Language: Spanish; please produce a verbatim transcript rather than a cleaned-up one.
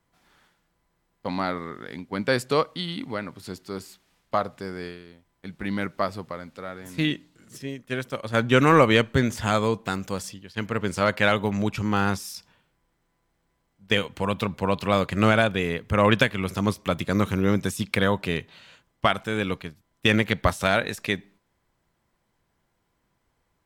tomar en cuenta esto. Y bueno, pues esto es parte de el primer paso para entrar en... Sí, sí, tienes todo. O sea, yo no lo había pensado tanto así. Yo siempre pensaba que era algo mucho más... De, por otro, por otro lado, que no era de... Pero ahorita que lo estamos platicando, genuinamente sí creo que parte de lo que tiene que pasar es que